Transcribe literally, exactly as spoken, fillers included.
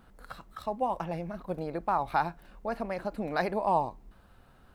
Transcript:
เขาบอกอะไรมากกว่านี้หรือเปล่าคะว่าทำไมเขาถึงไล่ดูออก